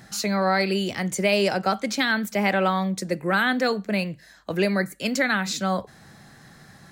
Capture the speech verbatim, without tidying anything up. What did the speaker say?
O'Reilly, and today I got the chance to head along to the grand opening of Limerick's International